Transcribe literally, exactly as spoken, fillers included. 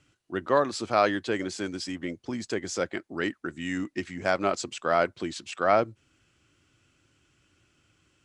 Regardless of how you're taking us in this evening, please take a second, rate, review. If you have not subscribed, please subscribe.